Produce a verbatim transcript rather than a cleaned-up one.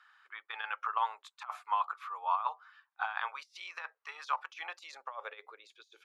We've been in a prolonged tough market for a while, uh, and we see that there's opportunities in private equity specifically